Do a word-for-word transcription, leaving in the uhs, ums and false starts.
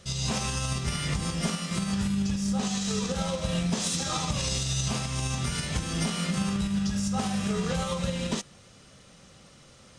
Just like a rolling stone. Just like a rolling